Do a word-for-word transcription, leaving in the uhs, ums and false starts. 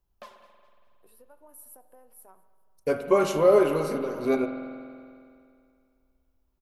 Je sais pas comment ça s'appelle ça. Quatre poches, ouais, ouais, je vois, c'est la- c'est la-